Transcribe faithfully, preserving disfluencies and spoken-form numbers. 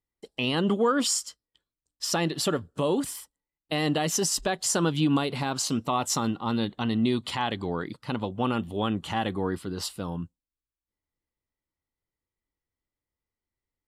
and worst, sort of both. And I suspect some of you might have some thoughts on, on, a, on a new category, kind of a one-on-one category for this film.